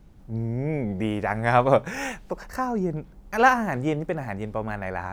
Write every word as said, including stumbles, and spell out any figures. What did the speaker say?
อืมดีจังครับข้าวเย็นแล้วอาหารเย็นนี่เป็นอาหารเย็นประมาณไหนล่ะ